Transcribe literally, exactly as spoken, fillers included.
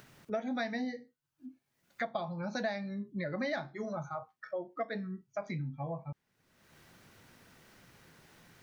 แล้วทำไมไม่กระเป๋าของนักแสดงเนี่ยก็ไม่อยากยุ่งอะครับเขาก็เป็นทรัพย์สินของเขาอะครับ